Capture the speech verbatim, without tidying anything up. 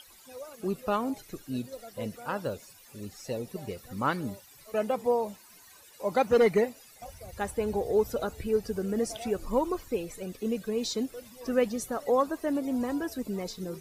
We pound to eat, and others we sell to get money. Kastengo also appealed to the Ministry of Home Affairs and Immigration to register all the family members with national